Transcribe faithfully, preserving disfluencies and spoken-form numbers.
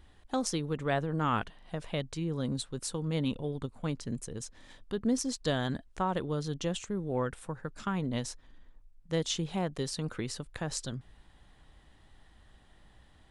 Elsie would rather not have had dealings with so many old acquaintances, but Missus Dunn thought it was a just reward for her kindness that she had this increase of custom.